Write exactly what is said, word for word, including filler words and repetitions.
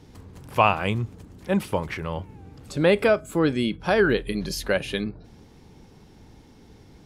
fine and functional. To make up for the pirate indiscretion,